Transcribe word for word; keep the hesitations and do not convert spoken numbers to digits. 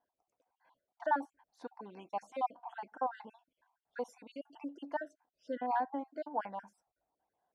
Tras su publicación, Recovery recibió críticas generalmente buenas.